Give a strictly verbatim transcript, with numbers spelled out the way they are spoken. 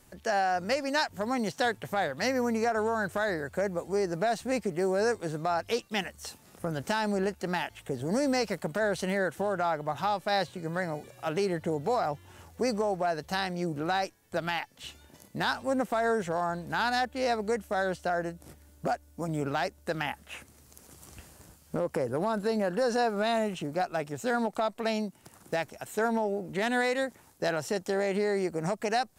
But, uh, maybe not from when you start the fire. Maybe when you got a roaring fire you could, but we, the best we could do with it was about eight minutes from the time we lit the match. Because when we make a comparison here at Four Dog about how fast you can bring a, a leader to a boil, we go by the time you light the match. Not when the fire is roaring, not after you have a good fire started, but when you light the match. Okay, the one thing that does have advantage, you've got like your thermal coupling, that a thermal generator, that'll sit there right here. You can hook it up